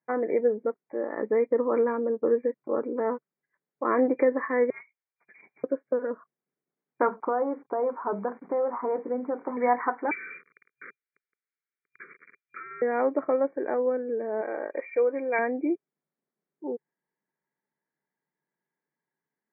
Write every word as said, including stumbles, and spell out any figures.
اعمل ايه بالظبط، اذاكر ولا اعمل بروجكت ولا، وعندي كذا حاجة الصراحة. طب كويس. طيب حضرتي طيب الحاجات اللي انتي هتروحي بيها الحفلة؟ عاوزة اخلص الاول آه، الشغل اللي عندي